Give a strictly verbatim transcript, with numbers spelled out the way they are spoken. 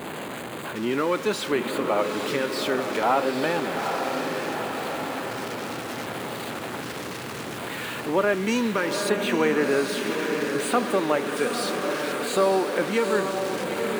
And you know what this week's about. You can't serve God and mammon. And what I mean by situated is something like this. So have you ever